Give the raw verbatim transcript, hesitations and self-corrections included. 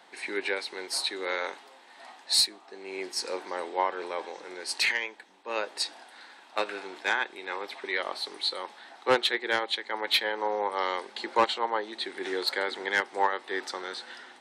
a few adjustments to uh, suit the needs of my water level in this tank, but other than that, you know, it's pretty awesome. So go ahead and check it out, check out my channel, um, keep watching all my YouTube videos, guys. I'm going to have more updates on this